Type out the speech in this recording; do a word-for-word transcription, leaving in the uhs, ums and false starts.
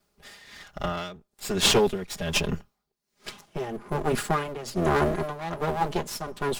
uh, so the shoulder extension. And what we find is, you know, and a lot of what we'll get sometimes